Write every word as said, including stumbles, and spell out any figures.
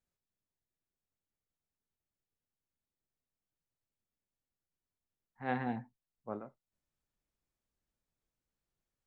হ্যাঁ হ্যাঁ, বলো।